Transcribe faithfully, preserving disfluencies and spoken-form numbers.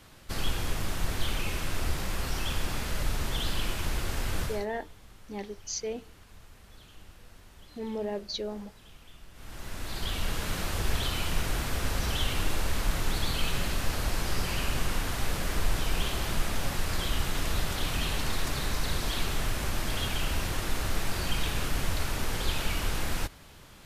yaranyarutse nk'umurabyo